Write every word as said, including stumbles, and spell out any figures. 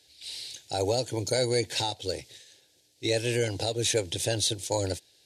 I welcome Gregory Copley, the editor and publisher of Defense and Foreign Affairs.